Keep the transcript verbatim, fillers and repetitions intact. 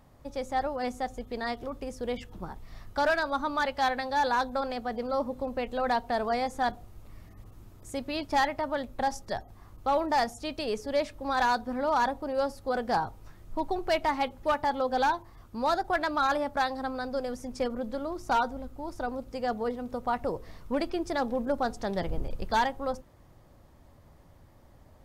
చేశారు వైఎస్ఆర్సీపీ నాయకులు T Suresh Kumar. Corona మహమ్మారి కారణంగా లాక్డౌన్ నేపథ్యంలో హుకుంపేటలో doctor YSRCP charitable trust founder T Suresh Kumar ఆధ్వర్యంలో అరకు నియోజకవర్గ హుకుంపేట హెడ్ క్వార్టర్ లో గల మోదకొండమ్మ ఆలయ ప్రాంగణం నందు నివసించే వృద్ధులు సాధులకు సమృద్ధిగా భోజనంతో పాటు ఉడికించిన గుడ్లు పంచడం జరిగింది. ఈ కార్యక్రమంలో